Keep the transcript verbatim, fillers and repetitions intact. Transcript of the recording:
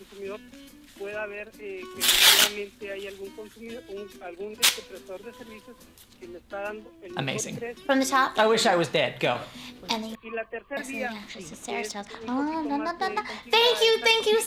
consumidor pueda ver eh, que efectivamente hay algún consumidor, un, algún prestador de servicios que le está dando el Amazing. From the top. I wish I was dead. Go. And then, y la tercera vía, Sarah's house. Oh, no, no, no, no. Thank you, thank you